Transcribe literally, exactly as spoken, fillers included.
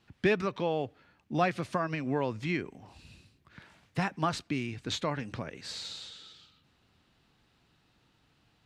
biblical, life-affirming worldview. That must be the starting place.